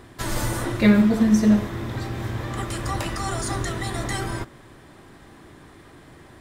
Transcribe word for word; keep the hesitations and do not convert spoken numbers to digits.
Que me empújenselo.